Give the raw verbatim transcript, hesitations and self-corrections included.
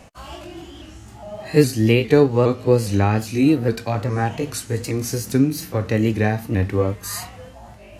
His later work was largely with automatic switching systems for telegraph networks.